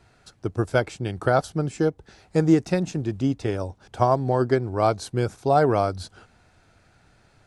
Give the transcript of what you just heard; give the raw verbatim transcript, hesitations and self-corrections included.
The perfection in craftsmanship and the attention to detail, Tom Morgan Rod Smith fly rods